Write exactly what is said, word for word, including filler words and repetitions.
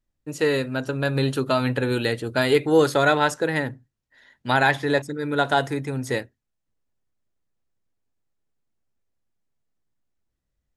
इनसे मतलब मैं मिल चुका हूँ, इंटरव्यू ले चुका है। एक वो सौरभ भास्कर हैं, महाराष्ट्र इलेक्शन में मुलाकात हुई थी उनसे।